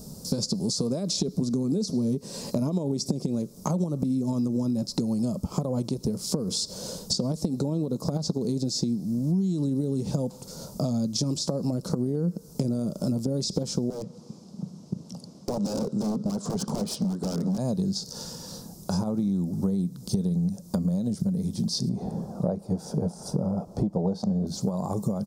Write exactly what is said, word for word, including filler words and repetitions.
festival. So that ship was going this way, and I'm always thinking, like, I want to be on the one that's going up. How do I get there first? So I think going with a classical agency really, really helped uh, jumpstart my career in a in a very special way. Well, the, the, my first question regarding that is, how do you rate getting a management agency? Like, if, if uh, people listening is, well, I'll go out